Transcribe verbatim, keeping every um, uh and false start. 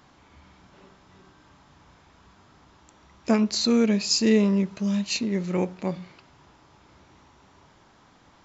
танцуй россия не плачь европа